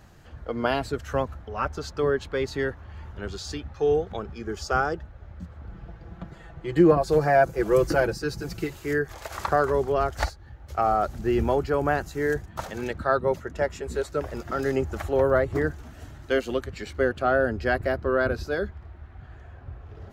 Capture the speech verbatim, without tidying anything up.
A massive trunk, lots of storage space here, and there's a seat pull on either side. You do also have a roadside assistance kit here, cargo blocks, uh, the Mojo mats here, and then the cargo protection system. And underneath the floor right here, there's a look at your spare tire and jack apparatus there.